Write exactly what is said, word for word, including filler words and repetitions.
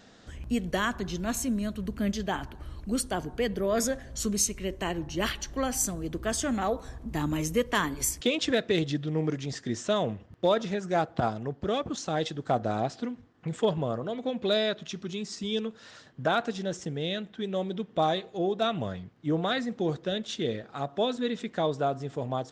e data de nascimento do candidato. Gustavo Pedrosa, subsecretário de Articulação Educacional, dá mais detalhes. Quem tiver perdido o número de inscrição pode resgatar no próprio site do cadastro, informando o nome completo, tipo de ensino, data de nascimento e nome do pai ou da mãe. E o mais importante é, após verificar os dados informados